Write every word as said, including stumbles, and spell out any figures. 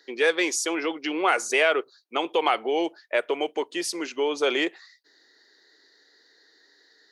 em dia é vencer um jogo de um a zero, não tomar gol, é, tomou pouquíssimos gols ali.